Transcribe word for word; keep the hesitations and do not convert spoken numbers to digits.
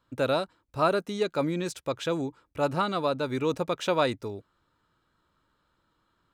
ನಂತರ ಭಾರತೀಯ ಕಮ್ಯುನಿಸ್ಟ್ ಪಕ್ಷವು ಪ್ರಧಾನವಾದ ವಿರೋಧ ಪಕ್ಷವಾಯಿತು.